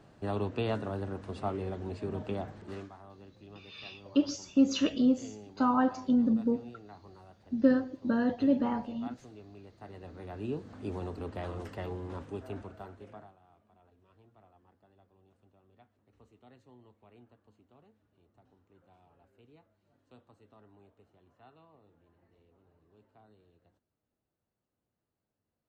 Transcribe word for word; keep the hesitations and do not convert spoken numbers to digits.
Europea, a través del responsable de la Comisión Europea y el embajador del clima de este año. Its history is told in the book The Berkeley Bargains. Son diez mil hectáreas de regadío y bueno, creo que hay, que hay una apuesta importante para la, para la imagen, para la marca de la colonia Fuente de Almería. Expositores son unos cuarenta expositores, está completa la feria. Son expositores muy especializados, vienen de, bueno, de Huesca, de